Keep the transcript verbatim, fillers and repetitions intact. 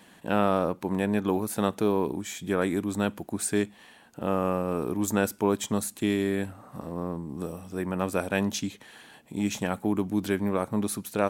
Poměrně dlouho se na to už dělají i různé pokusy, různé společnosti, zejména v zahraničích, již nějakou dobu dřevní vlákno do substrátu